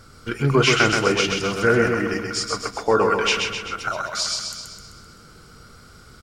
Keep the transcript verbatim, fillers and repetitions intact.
The English translations of variant readings of the Quarto edition in italics.